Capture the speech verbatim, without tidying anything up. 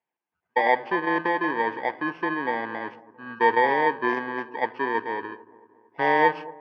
The observatory was officially known as the Royal Greenwich Observatory, host